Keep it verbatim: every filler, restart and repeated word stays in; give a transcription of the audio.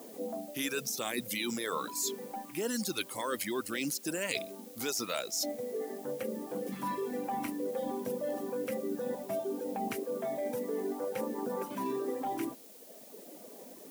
Heated side view mirrors. Get into the car of your dreams today. Visit us.